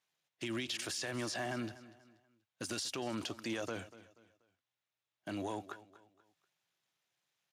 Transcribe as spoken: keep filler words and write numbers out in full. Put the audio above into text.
He reached for Samuel's hand as the storm took the other, and woke.